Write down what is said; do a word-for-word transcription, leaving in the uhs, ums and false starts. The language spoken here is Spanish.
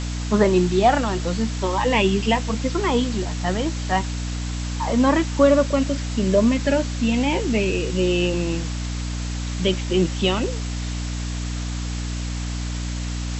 pues en invierno, entonces toda la isla, porque es una isla, ¿sabes? O sea, no recuerdo cuántos kilómetros tiene de, de, de extensión.